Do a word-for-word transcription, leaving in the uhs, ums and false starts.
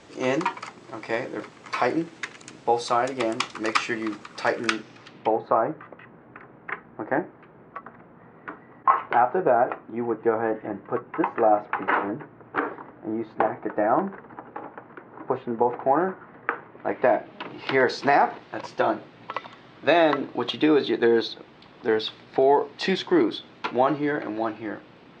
in. Okay, they're tighten both sides again. Make sure you tighten both sides. Okay. After that, you would go ahead and put this last piece in, and you snap it down, push in both corners like that. You hear a snap. That's done. Then what you do is you, there's there's four two screws, one here and one here.